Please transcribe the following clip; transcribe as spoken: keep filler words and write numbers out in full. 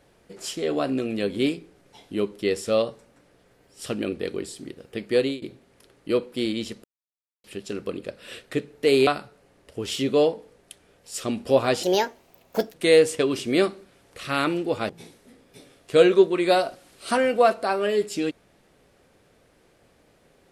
지혜와 능력이 욥기에서 설명되고 있습니다. 특별히 욥기 이십칠 절을 보니까 그때야 보시고 선포하시며 굳게 세우시며 탐구하시며 결국 우리가 하늘과 땅을 지으